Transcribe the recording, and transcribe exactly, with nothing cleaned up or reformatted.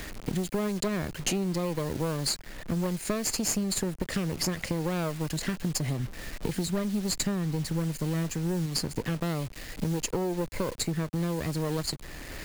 It was growing dark, June day though it was, and when first he seems to have become exactly aware of what had happened to him, it was when he was turned into one of the larger rooms of the Abbaye, in which all were put who had no other allotted.